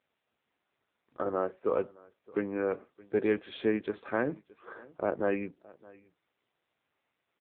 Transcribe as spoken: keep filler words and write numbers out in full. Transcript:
and I thought I'd bring a video to show you just how. Uh, now you